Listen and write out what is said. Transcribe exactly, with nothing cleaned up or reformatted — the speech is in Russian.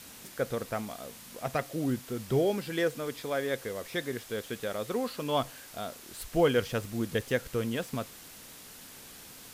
который там атакует дом Железного Человека и вообще говорит, что я все тебя разрушу, но э, спойлер сейчас будет для тех, кто не смотрел.